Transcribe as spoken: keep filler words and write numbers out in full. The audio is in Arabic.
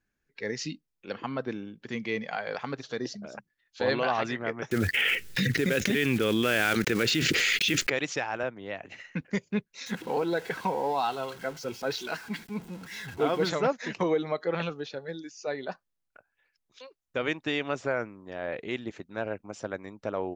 كراسي لمحمد البتنجاني، آه، محمد الفارسي مثلا. فاهم والله حاجه العظيم يا عم كده. تبقى تبقى ترند والله يا عم، تبقى شيف شيف كارثي عالمي يعني. بقول لك هو على الخمسه الفاشله اه والبشاميل بالظبط كده. والمكرونه البشاميل السايله. طب انت ايه مثلا، ايه اللي في دماغك مثلا انت لو